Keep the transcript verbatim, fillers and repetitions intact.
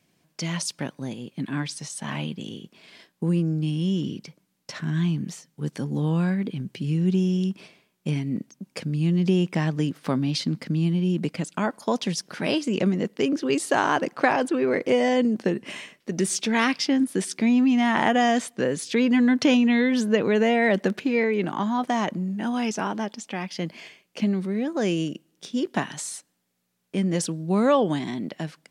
desperately in our society. We need times with the Lord in beauty, in community, godly formation community, because our culture's crazy. I mean, the things we saw, the crowds we were in, the the distractions, the screaming at us, the street entertainers that were there at the pier, you know, all that noise, all that distraction can really keep us in this whirlwind of,